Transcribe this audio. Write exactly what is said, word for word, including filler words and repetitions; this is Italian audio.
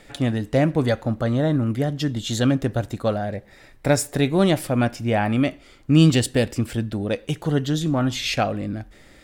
La macchina del tempo vi accompagnerà in un viaggio decisamente particolare, tra stregoni affamati di anime, ninja esperti in freddure e coraggiosi monaci Shaolin.